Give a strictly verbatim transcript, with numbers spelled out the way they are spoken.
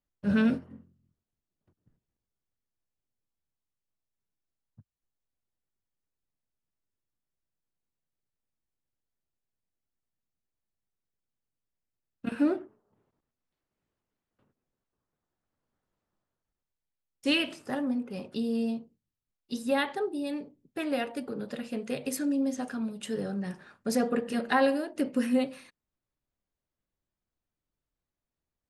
Ujú. Ujú. Sí, totalmente. Y, y ya también pelearte con otra gente, eso a mí me saca mucho de onda. O sea, porque algo te puede